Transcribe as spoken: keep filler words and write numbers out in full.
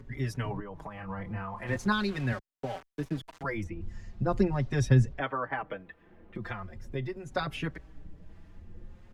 is no real plan right now, and it's not even their fault. This is crazy. Nothing like this has ever happened to comics. They didn't stop shipping